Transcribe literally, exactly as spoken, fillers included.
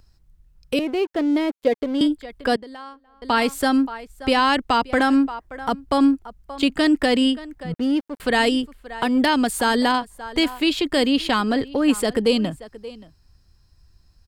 एह्दे कन्नै चटनी, कदला, पायसम, पयार papadum, appam, chicken curry, beef fry, अंडा मसाला ते फिश करी शामल होई सकदे न।